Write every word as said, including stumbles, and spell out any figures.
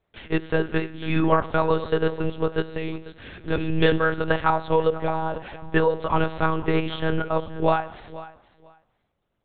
It says that you are fellow citizens with the saints, the members of the household of God, built on a foundation of what?